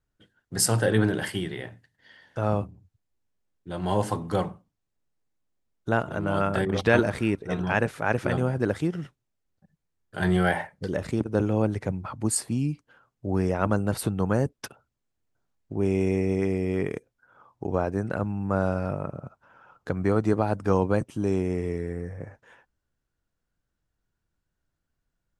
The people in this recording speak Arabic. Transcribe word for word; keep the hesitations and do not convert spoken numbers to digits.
بس هو تقريبا الاخير يعني. اه. لما هو فجره. لا لما انا وداه مش ده يقعد- الاخير، ال- لما عارف عارف انهي لما واحد الاخير. انهي واحد؟ الاخير ده اللي هو اللي كان محبوس فيه وعمل نفسه انه مات و وبعدين اما كان بيقعد يبعت جوابات ل